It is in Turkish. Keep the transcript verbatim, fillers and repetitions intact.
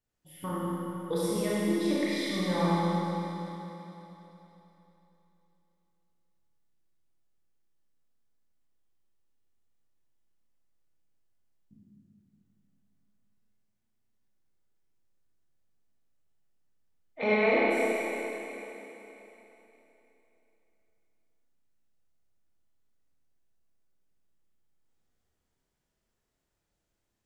olsun. O siyahı hiç yakışmıyor. Evet.